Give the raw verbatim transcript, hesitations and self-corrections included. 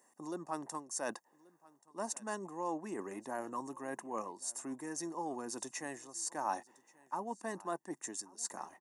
And Limpang Tung said, "Lest men grow weary down on the great worlds, through gazing always at a changeless sky, I will paint my pictures in the sky.